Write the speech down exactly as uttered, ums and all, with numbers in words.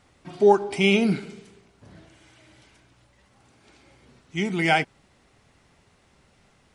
fourteen. Usually I